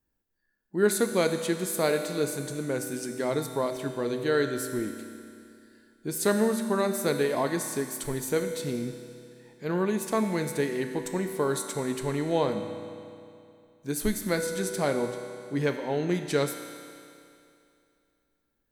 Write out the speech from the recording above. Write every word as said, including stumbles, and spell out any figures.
We are so glad that you have decided to listen to the message that God has brought through Brother Gary this week. This sermon was recorded on Sunday, August sixth, twenty seventeen, and released on Wednesday, April twenty-first, twenty twenty-one. This week's message is titled, We Have Only Just